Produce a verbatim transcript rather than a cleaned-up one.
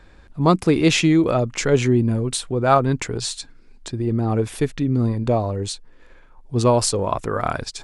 A monthly issue of Treasury notes without interest to the amount of fifty million dollars was also authorized.